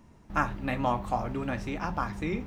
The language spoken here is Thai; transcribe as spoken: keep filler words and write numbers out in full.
อ่ะไหนหมอขอดูหน่อยซิอ้าปากซิ